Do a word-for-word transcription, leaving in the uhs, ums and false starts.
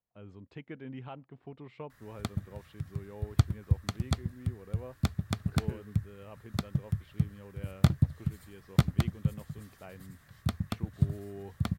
Also so ein Ticket in die Hand gefotoshoppt, wo halt dann drauf steht so, yo, ich bin jetzt auf dem Weg irgendwie, whatever. Und äh, hab hinten dann drauf geschrieben, yo, der Kuscheltier ist auf dem Weg und dann noch so einen kleinen Schoko,